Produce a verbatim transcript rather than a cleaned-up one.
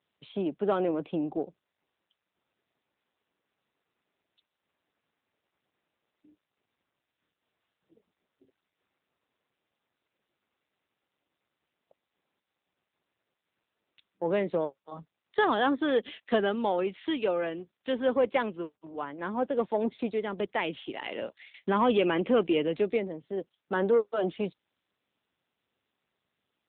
戏，不知道你有没有听过？我跟你说，这好像是可能某一次有人就是会这样子玩，然后这个风气就这样被带起来了，然后也蛮特别的，就变成是蛮多人去